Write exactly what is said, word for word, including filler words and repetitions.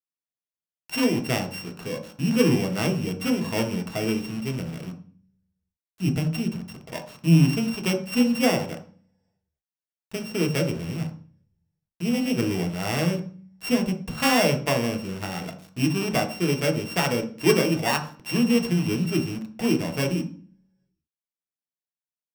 就在此刻，一个裸男也正好扭开卫生间的门。一般这种情况，女生是该尖叫的，但是个小姐没有，因为那个裸男叫得太放浪形骸了，以至于把刺猬小姐吓得左脚一滑，直接呈人字形跪倒在地。